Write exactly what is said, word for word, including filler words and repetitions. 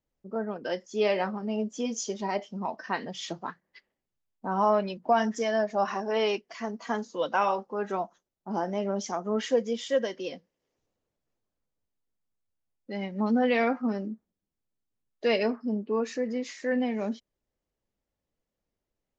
各种的街，然后那个街其实还挺好看的，实话。然后你逛街的时候还会看探索到各种呃那种小众设计师的店。对，蒙特利尔很，对，有很多设计师那种